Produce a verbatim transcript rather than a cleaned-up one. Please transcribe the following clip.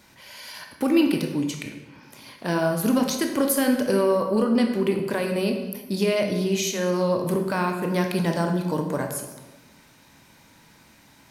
Podmínky té půjčky. Zhruba třicet procent úrodné půdy Ukrajiny je již v rukách nějakých nadnárodních korporací.